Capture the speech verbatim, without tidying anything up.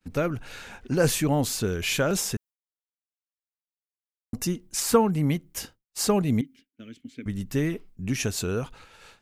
L'assurance chasse garantit sans limite, sans limite la responsabilité du chasseur.